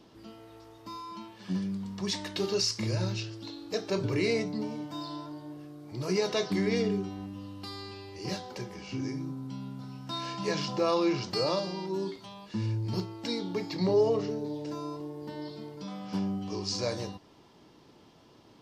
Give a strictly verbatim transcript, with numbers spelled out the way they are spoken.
Пусть кто-то скажет, это бредни, но я так верю, я так жил. Я ждал и ждал, но ты, быть может, был занят